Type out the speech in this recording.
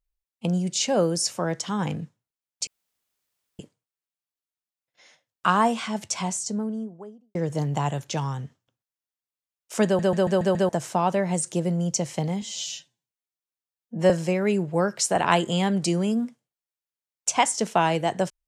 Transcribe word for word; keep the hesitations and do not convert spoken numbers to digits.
and you chose for a time to. I have testimony weightier than that of John. For the, the, the, the, the, the Father has given me to finish, the very works that I am doing testify that the